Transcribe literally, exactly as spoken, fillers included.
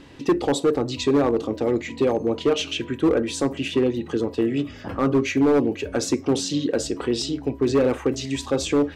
de transmettre un dictionnaire à votre interlocuteur bancaire, cherchez plutôt à lui simplifier la vie. Présentez-lui un document donc assez concis, assez précis, composé à la fois d'illustrations